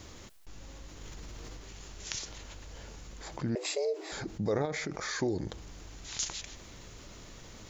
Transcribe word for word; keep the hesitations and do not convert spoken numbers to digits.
включи барашек шон